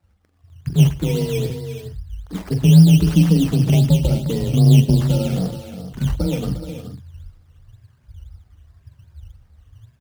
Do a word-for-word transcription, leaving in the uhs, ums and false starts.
Este, que finalmente sí se hizo un trato para que no impulsara Spider-Man.